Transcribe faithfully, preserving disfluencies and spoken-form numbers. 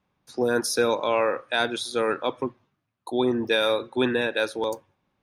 Flancell, our addresses are in Upper Gwyndel, Gwynedd as well.